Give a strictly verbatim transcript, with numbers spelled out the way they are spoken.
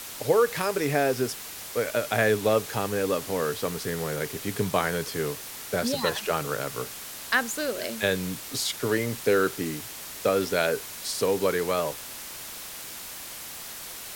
horror comedy has this. I love comedy, I love horror, so I'm the same way. Like if you combine the two, that's yeah. the best genre ever. Absolutely. And Scream Therapy does that so bloody well.